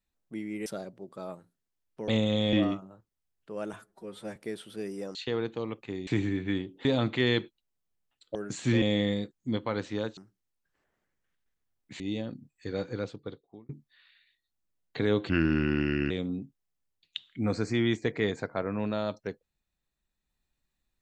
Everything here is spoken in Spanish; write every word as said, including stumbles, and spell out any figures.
vivir esa época por Eh, toda- todas las cosas que sucedían, chévere todo lo que... Sí, sí, sí. Sí, aunque por sí, todo. eh, me parecía... ch- Sí, era, era súper cool. Creo que... em, no sé si viste que sacaron una... pre-